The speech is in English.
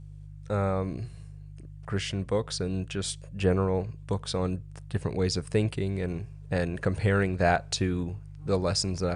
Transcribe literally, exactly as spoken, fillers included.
um, Christian books and just general books on different ways of thinking, and, and comparing that to the lessons that